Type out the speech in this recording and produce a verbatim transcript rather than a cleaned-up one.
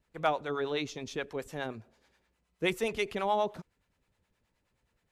about their relationship with him. They think it can all